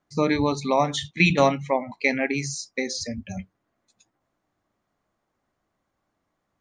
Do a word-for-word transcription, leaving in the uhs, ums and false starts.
Discovery was launched pre-dawn from Kennedy Space Center.